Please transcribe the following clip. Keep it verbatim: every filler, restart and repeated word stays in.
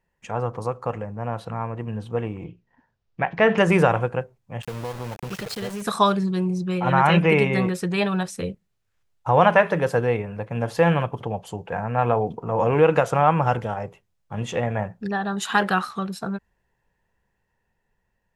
مش عايز اتذكر لان انا ثانويه عامه دي بالنسبه لي ما- كانت لذيذه على فكره، عشان برضو ما ما اكونش كانتش كده. لذيذة خالص بالنسبة لي، انا انا عندي، تعبت جدا جسديا ونفسيا. هو انا تعبت جسديا لكن نفسيا انا كنت مبسوط. يعني انا لو لو قالوا لي ارجع ثانويه عامه هرجع عادي، ما عنديش اي مانع. لا انا مش هرجع خالص انا.